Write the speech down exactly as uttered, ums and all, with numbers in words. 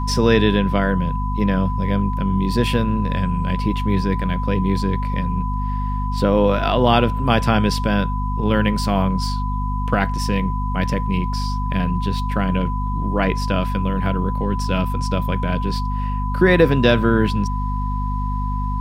isolated environment, you know, like I'm I'm a musician and I teach music and I play music, and so a lot of my time is spent learning songs, practicing my techniques, and just trying to write stuff and learn how to record stuff and stuff like that, just creative endeavors and